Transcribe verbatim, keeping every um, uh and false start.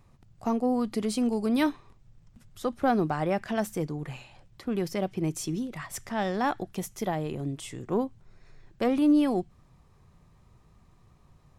광고 후 들으신 곡은요. 소프라노 마리아 칼라스의 노래, 툴리오 세라핀의 지휘, 라스칼라 오케스트라의 연주로 벨리니 오